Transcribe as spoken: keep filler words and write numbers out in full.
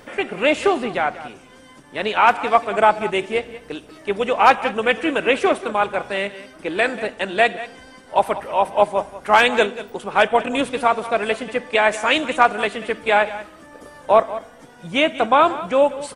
ratios इजाद की, यानी आज के वक्त अगर आप ये देखिए कि वो जो आज ट्रिग्नोमेट्री में रेशो इस्तेमाल करते हैं कि length and leg of of of triangle, उसमें हाइपोटेन्यूज के साथ उसका रिलेशनशिप क्या है, साइन के साथ रिलेशनशिप क्या है, और ये तमाम जो